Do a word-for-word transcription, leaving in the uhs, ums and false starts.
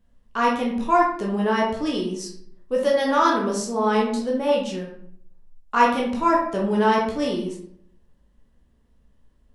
I can part them when I please with an anonymous line to the major. I can part them when I please.